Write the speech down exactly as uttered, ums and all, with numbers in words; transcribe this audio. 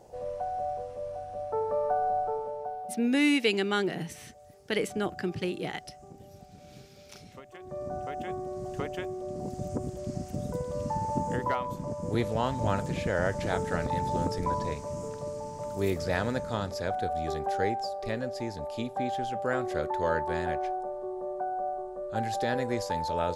It's moving among us, but it's not complete yet. Twitch it, twitch it, twitch it. Here it comes. We've long wanted to share our chapter on influencing the take. We examine the concept of using traits, tendencies, and key features of brown trout to our advantage. Understanding these things allows